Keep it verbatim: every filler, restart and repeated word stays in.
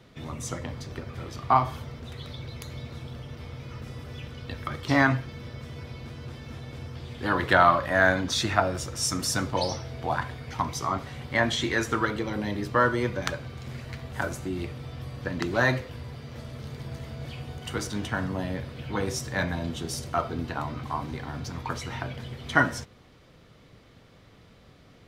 One second to get those off, if I can. There we go, and she has some simple black pumps on, and she is the regular nineties Barbie that has the bendy leg, twist and turn waist, and then just up and down on the arms, and of course the head turns.